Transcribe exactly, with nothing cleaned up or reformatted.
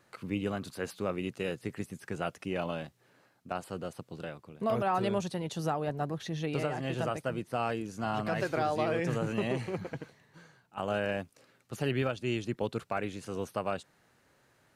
vidí len tú cestu a vidí tie cyklistické zadky, ale dá sa, dá sa pozrieť okolie. No, ale, ale nemôžete niečo zaujať na dlhšie, že to je... To zase nie, že zastaviť sa a ísť na, na exkurziu, to zase nie. Ale v podstate býva vždy, vždy po túr v Paríži sa zostávaš